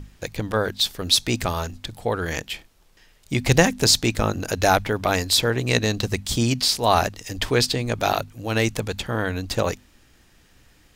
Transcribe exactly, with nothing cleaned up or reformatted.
that converts from speak-on to quarter inch. You connect the speak-on adapter by inserting it into the keyed slot and twisting about one eighth of a turn until it